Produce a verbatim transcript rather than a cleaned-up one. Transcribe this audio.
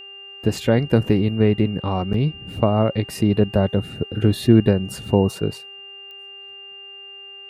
The strength of the invading army far exceeded that of Rusudan's forces.